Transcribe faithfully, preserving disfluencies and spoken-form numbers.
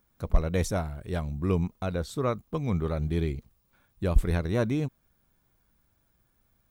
kepala desa yang belum ada surat pengunduran diri. Yofri Haryadi,